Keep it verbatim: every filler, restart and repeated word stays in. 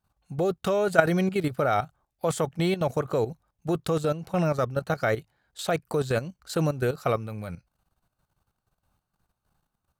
बौद्ध जारिमिनगिरिफोरा अश'कनि नखरखौ बुद्धजों फोनांजाबनो थाखाय शाक्यजों सोमोन्दो खालामदोंमोन।